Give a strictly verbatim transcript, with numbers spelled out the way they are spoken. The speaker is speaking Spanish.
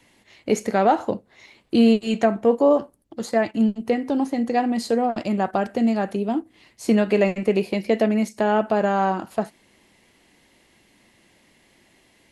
es trabajo. Y, y tampoco, o sea, intento no centrarme solo en la parte negativa, sino que la inteligencia también está para